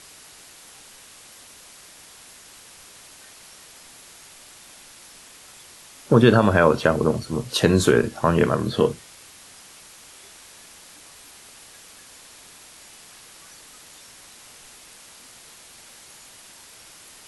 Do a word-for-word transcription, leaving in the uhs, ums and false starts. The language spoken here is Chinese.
我记得他们还有加过那种什么潜水，好像也蛮不错的。